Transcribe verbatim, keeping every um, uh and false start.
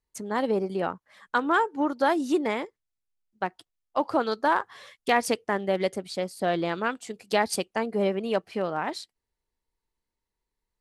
eğitimler veriliyor. Ama burada yine bak o konuda gerçekten devlete bir şey söyleyemem. Çünkü gerçekten görevini yapıyorlar.